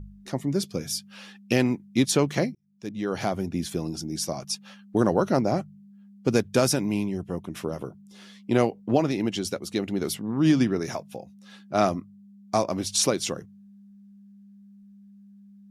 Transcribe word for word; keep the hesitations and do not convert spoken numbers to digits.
come from this place. And it's okay that you're having these feelings and these thoughts. We're going to work on that, but that doesn't mean you're broken forever. You know, one of the images that was given to me that was really, really helpful. Um, I'll, I mean, slight story.